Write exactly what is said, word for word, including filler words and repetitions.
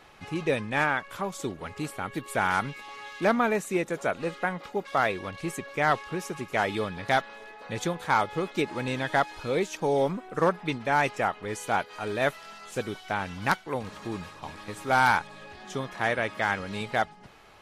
ที่เดินหน้าเข้าสู่วันที่สามสิบสามและมาเลเซียจะจัดเลือกตั้งทั่วไปวันที่สิบเก้าพฤศจิกายนนะครับในช่วงข่าวธุรกิจวันนี้นะครับเผยโฉมรถบินได้จากบริษัท Aleph สะดุดตานักลงทุนของ Tesla ช่วงท้ายรายการวันนี้ครับ